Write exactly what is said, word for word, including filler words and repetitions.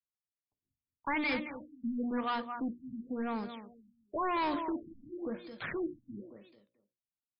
Annette, murmura toute insolente. Oh, c'est triste.